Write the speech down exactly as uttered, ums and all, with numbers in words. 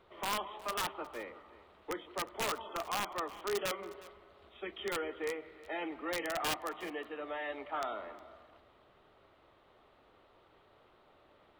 false philosophy which purports to offer freedom, security, and greater opportunity to mankind.